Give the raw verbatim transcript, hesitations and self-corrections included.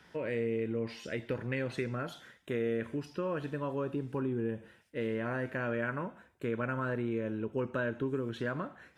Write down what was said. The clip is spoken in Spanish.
Eh, los, hay torneos y demás que justo, si tengo algo de tiempo libre eh, ahora de cada verano, que van a Madrid el World Padel Tour, creo que se llama,